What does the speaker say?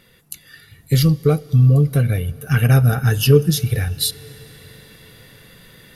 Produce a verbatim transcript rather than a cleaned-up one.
És un plat molt agraït, agrada a joves i grans.